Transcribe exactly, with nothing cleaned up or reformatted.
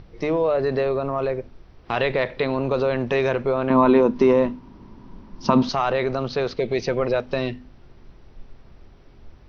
थी वो अजय देवगन वाले हर एक एक्टिंग, उनका जो एंट्री घर पे होने वाली होती है, सब सारे एकदम से उसके पीछे पड़ जाते हैं।